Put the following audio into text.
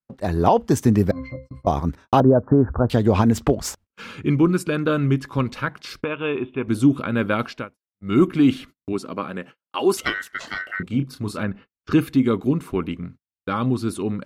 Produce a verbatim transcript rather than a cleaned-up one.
Erlaubt ist, in die Werkstatt zu fahren. A D A C-Sprecher Johannes Boos. In Bundesländern mit Kontaktsperre ist der Besuch einer Werkstatt möglich. Wo es aber eine Ausgangsbeschränkung gibt, muss ein triftiger Grund vorliegen. Da muss es um